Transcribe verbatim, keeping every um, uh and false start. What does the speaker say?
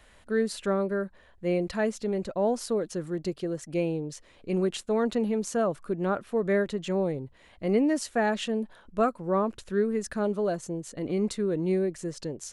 grew stronger, they enticed him into all sorts of ridiculous games, in which Thornton himself could not forbear to join, and in this fashion Buck romped through his convalescence and into a new existence.